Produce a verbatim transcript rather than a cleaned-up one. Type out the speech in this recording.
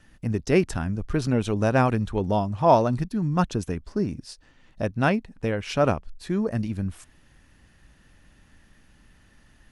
In the daytime, the prisoners are led out into a long hall and can do much as they please. At night, they are shut up two and even